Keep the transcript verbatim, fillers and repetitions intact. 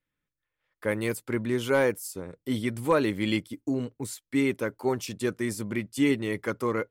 Конец приближается, и едва ли великий ум успеет окончить это изобретение, которое